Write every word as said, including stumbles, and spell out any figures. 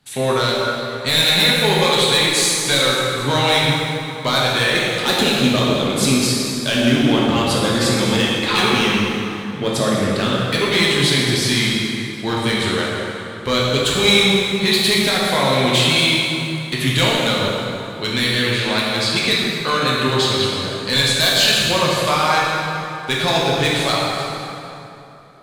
Florida, and a handful of other states that are growing by the day. I can't keep up with them. It seems a new one pops up every single minute, copying what's already been done. It'll be interesting to see where things are at. But between his TikTok following, which he, if you don't know, with name, image, and likeness, he can earn endorsements from it. And it's that's just one of five, they call it the Big Five.